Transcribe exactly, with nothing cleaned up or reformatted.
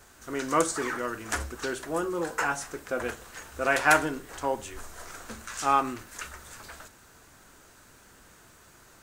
I mean, most of it you already know, but there's one little aspect of it that I haven't told you. Um,